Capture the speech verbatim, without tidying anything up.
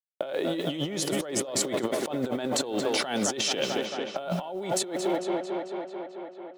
Uh, you, you used the phrase last week of a fundamental transition. Uh, are we to